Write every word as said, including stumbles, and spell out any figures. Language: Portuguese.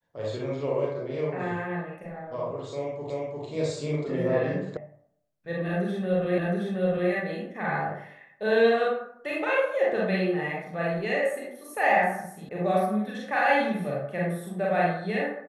Aí Fernando de Noronha também é um- Ah, uma legal. produção um pouquinho, um pouquinho acima também lá, bem. Aham. Fernando de Noronha, Fernando de Noronha é bem caro. Ahn, tem Bahia também, né? Que Bahia é sempre sucesso, assim. Eu gosto muito de Caraíva, que é no sul da Bahia.